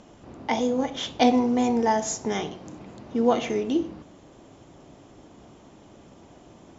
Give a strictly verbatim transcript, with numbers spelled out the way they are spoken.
I watched Ant-Man last night you watch already